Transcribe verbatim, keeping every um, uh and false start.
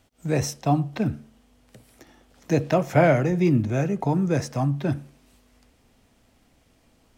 Vestante. Dette fæle vindværet kom vestante.